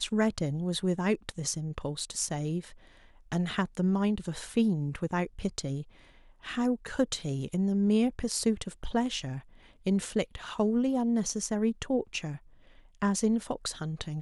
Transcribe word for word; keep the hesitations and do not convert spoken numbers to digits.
Reddin was without this impulse to save, and had the mind of a fiend without pity. How could he, in the mere pursuit of pleasure, inflict wholly unnecessary torture, as in fox-hunting?